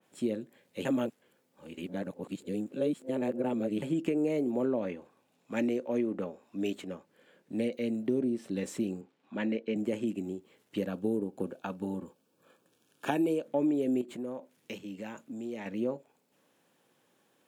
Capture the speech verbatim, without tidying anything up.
chiel e chama idado ko kich jo English nyana grammar hike ng'eny moloyo mane oyudo michno ne en Doris Lessing mane en jahigni piero aboro kod aboro. Kane omiye michno e higa mia ariyo